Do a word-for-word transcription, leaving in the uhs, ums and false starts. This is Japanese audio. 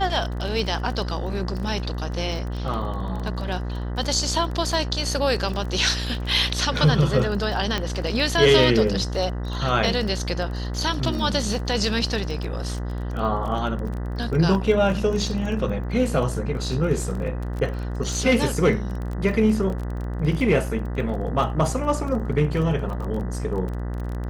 泳いだ後か泳ぐ前とかで、だから私散歩最近すごい頑張って散歩なんて全然運動あれなんですけど有酸素運動としてやるんですけど、散歩も私絶対自分一人で行きます。ああ、でも運動系は人と一緒にやるとね、ペース合わせるの結構しんどいですよね。いや、ペースすごい逆にそのできるやつといっても、まあまあそれはそれで僕勉強になるかなと思うんですけど、